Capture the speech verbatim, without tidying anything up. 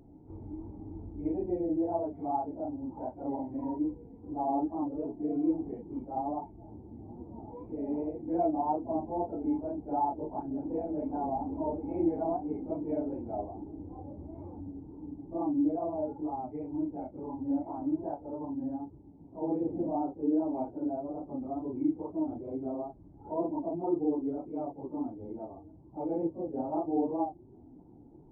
ਇਹਦੇ ਤੇ ਜਿਹੜਾ ਜਵਾਬ ਤੁਹਾਨੂੰ ਚੈੱਕ ਕਰਵਾਉਂਦੇ ਆ ਜੀ ਲਾਲ ਪੰਪ ਦੇ ਉੱਤੇ ਹੀ ਇਹਨੂੰ ਪੇਟੀਕਾ ਵਾ ਤੇ ਜਿਹੜਾ ਲਾਲ ਪੰਪ ਉਹ ਤਕਰੀਬਨ ਚਾਰ ਤੋਂ ਪੰਜ ਅੰਪੇਅਰ ਲੈਂਦਾ ਵਾ ਔਰ ਇਹ ਜਿਹੜਾ ਵਾ ਇੱਕ ਅੰਪੇਅਰ ਲੈਂਦਾ ਵਾ ਤੁਹਾਨੂੰ ਜਿਹੜਾ ਵਾ ਚਲਾ ਕੇ ਇਹਨੂੰ ਚੈੱਕ ਕਰਵਾਉਂਦੇ ਆ ਪਾਣੀ ਚੈੱਕ ਕਰਵਾਉਂਦੇ ਆ और इसके वास्ते जो वाटर लैवल है पंद्रह तो भी फुट होना चाहिए वा और मुकम्मल बोर जो पंजाह फुट होना चाहिए वा अगर इस तो ज़्यादा बोर वा